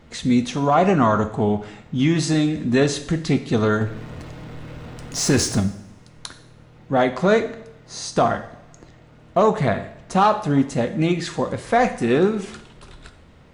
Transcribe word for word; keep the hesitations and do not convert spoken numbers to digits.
me to write an article using this particular system. Right click, start. Okay, top three techniques for effective